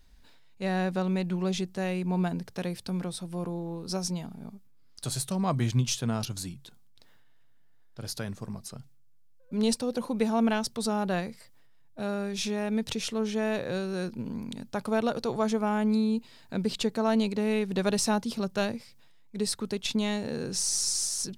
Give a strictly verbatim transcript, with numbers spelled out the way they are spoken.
je velmi důležitý moment, který v tom rozhovoru zazněl. Jo. Co si z toho má běžný čtenář vzít? Tady z té informace. Mně z toho trochu běhal mráz po zádech, že mi přišlo, že takovéhle to uvažování bych čekala někdy v devadesátých letech, kdy skutečně